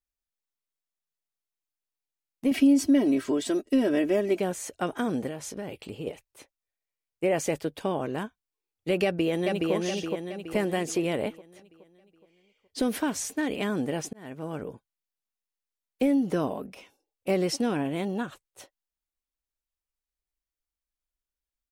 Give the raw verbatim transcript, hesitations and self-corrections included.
Det finns människor som överväldigas av andras verklighet. Deras sätt att tala, lägga benen i kors, tända en cigarett. Som fastnar i andras närvaro. En dag, eller snarare en natt,